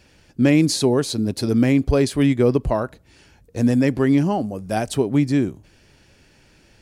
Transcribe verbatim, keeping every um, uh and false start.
main source and the, to the main place where you go, the park, and then they bring you home. Well, that's what we do.